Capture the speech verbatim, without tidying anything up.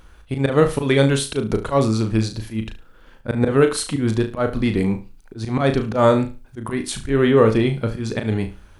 He never fully understood the causes of his defeat, and never excused it by pleading, as he might have done, the great superiority of his enemy.